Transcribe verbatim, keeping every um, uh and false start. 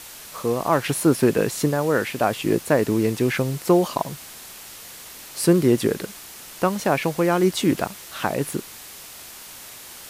和二十四岁的西南威尔士大学在读研究生邹航。孙蝶觉得，当下生活压力巨大，孩子